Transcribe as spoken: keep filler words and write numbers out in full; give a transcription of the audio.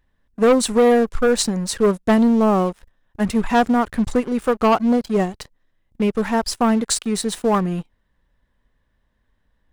those rare persons who have been in love, and who have not completely forgotten it yet, may perhaps find excuses for me.